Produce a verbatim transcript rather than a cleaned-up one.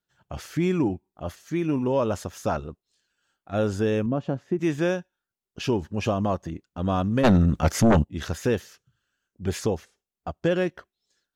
אפילו, אפילו לא על הספסל. אז uh, מה שעשיתי זה, שוב, כמו שאמרתי, המאמן עצמו ייחשף בסוף הפרק,